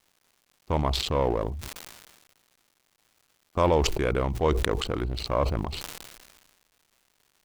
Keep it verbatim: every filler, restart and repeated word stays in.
Thomas Sowell. Taloustiede on poikkeuksellisessa asemassa.